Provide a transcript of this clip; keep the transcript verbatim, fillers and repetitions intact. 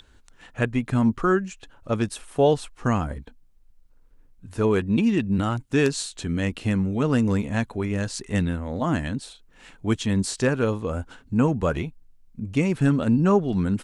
had become purged of its false pride, though it needed not this to make him willingly acquiesce in an alliance, which instead of a nobody, gave him a nobleman